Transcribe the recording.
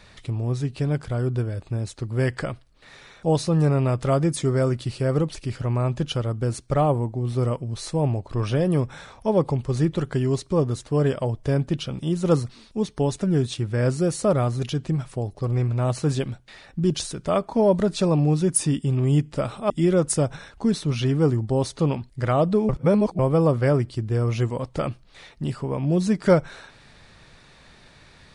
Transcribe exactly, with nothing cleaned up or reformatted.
muzike na kraju devetnaestog veka. Oslonjena na tradiciju velikih evropskih romantičara bez pravog uzora u svom okruženju, ova kompozitorka je uspela da stvori autentičan izraz uspostavljajući veze sa različitim folklornim nasleđem. Beach se tako obraćala muzici Inuita, a Iraca koji su živeli u Bostonu, gradu u kojem je provela veliki deo života. Njihova muzika